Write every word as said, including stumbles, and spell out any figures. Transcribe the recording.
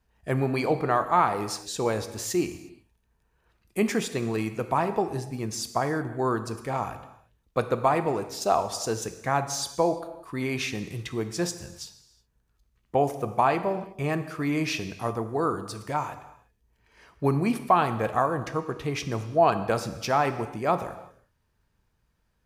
and when we open our eyes so as to see. Interestingly, the Bible is the inspired words of God, but the Bible itself says that God spoke creation into existence. Both the Bible and creation are the words of God. When we find that our interpretation of one doesn't jibe with the other,